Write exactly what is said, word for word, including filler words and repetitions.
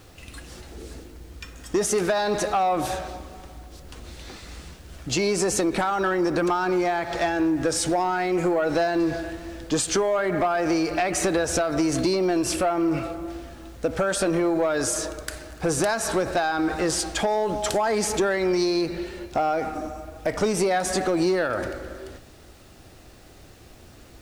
This event of Jesus encountering the demoniac and the swine who are then destroyed by the exodus of these demons from the person who was possessed with them is told twice during the uh, ecclesiastical year.